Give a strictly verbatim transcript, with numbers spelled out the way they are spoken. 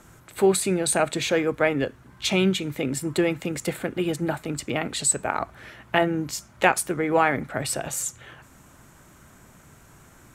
forcing yourself to show your brain that changing things and doing things differently is nothing to be anxious about. And that's the rewiring process.